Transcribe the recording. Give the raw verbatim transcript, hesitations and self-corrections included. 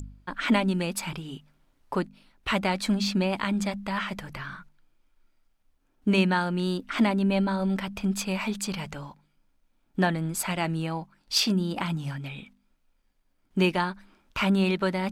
하나님의 자리 곧 바다 중심에 앉았다 하도다. 내 마음이 하나님의 마음 같은 채 할지라도 너는 사람이요 신이 아니오늘 내가 다니엘보다